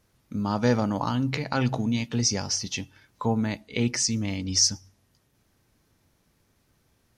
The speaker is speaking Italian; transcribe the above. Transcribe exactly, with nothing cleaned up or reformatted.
Ma avevano anche alcuni ecclesiastici, come Eiximenis.